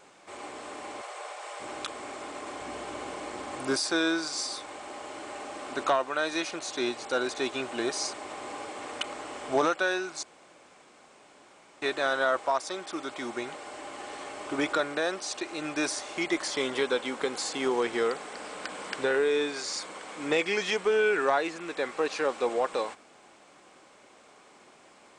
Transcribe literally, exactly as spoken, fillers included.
This is the carbonization stage that is taking place. Volatiles and are passing through the tubing to be condensed in this heat exchanger that you can see over here. There is negligible rise in the temperature of the water.